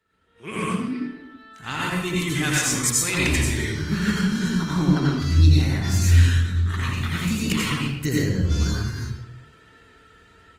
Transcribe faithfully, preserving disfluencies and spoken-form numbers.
I think you have some explaining to do. Oh, yes. I, I think I do.